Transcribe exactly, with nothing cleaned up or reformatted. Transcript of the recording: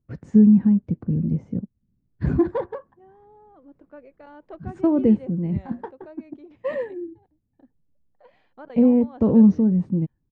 普通に入ってくるんですよ。いやー、まあ、トカゲか、トカゲそうですね。トカゲギリ。まだよんほん足だし。えーっと、うん、そうですね。